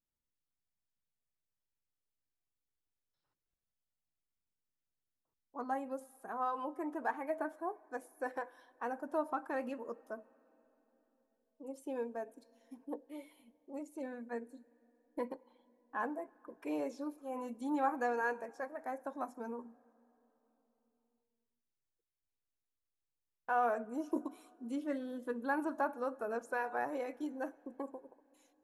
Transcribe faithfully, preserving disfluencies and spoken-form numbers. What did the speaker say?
والله بص، هو ممكن تبقى حاجة تافهة بس انا كنت بفكر اجيب قطة. نفسي من بدري. نفسي من بدري. عندك؟ اوكي، شوف يعني اديني واحدة من عندك، شكلك عايز تخلص منهم. اه، دي دي في ال... في البلانز بتاعت القطة نفسها بقى، هي اكيد لا.